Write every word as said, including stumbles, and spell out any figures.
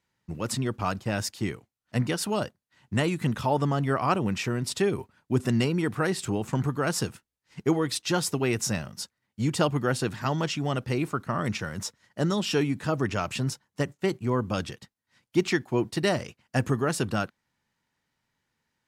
what's in your podcast queue. And guess what? Now you can call them on your auto insurance too with the Name Your Price tool from Progressive. It works just the way it sounds. You tell Progressive how much you want to pay for car insurance, and they'll show you coverage options that fit your budget. Get your quote today at progressive dot com.